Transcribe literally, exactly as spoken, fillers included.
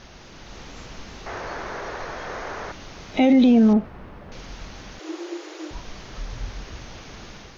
Элину.